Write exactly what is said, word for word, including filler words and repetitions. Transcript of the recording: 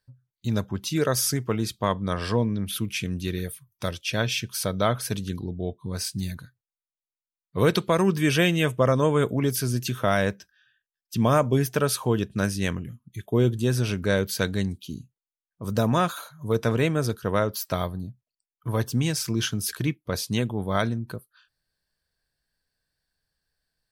и на пути рассыпались по обнаженным сучьям дерев, торчащих в садах среди глубокого снега. В эту пору движение в Барановой улице затихает, тьма быстро сходит на землю, и кое-где зажигаются огоньки. В домах в это время закрывают ставни. Во тьме слышен скрип по снегу валенков,